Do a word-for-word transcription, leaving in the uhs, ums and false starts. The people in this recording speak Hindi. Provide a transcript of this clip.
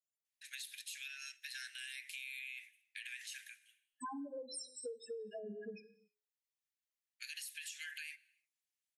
हमें स्पिरिचुअल पे जाना है कि एडवेंचर करना? अगर स्पिरिचुअल टाइप